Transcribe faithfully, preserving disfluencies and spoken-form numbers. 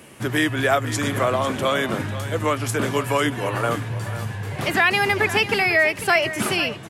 The people you haven't seen for a long time, and everyone's just in a good vibe going around. Is there anyone in particular you're excited to see?